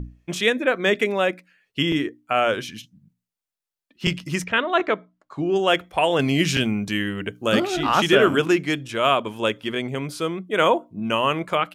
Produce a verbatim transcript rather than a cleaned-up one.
And she ended up making like he uh she, he he's kind of like a cool like Polynesian dude. Like oh, she awesome. she did a really good job of like giving him some, you know, non-Caucasian